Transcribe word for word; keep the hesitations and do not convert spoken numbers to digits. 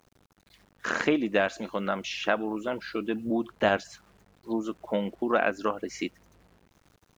خیلی درس میخوندم. شب و روزم شده بود درس. روز کنکور از راه رسید.